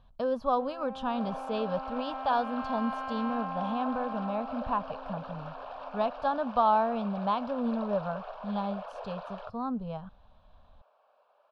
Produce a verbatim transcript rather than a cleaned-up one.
It was while we were trying to save a three thousand ton steamer of the Hamburg American Packet Company, wrecked on a bar in the Magdalena River, United States of Colombia.